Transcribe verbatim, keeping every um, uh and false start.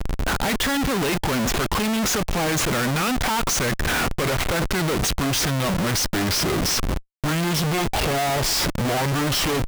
I turn to Lakelands for cleaning supplies that are non-toxic but effective at sprucing up my spaces. Reusable cloths, laundry soap